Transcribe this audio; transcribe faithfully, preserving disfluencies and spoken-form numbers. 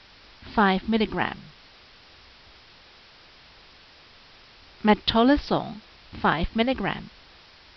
five milligrams. Metolazone five milligrams.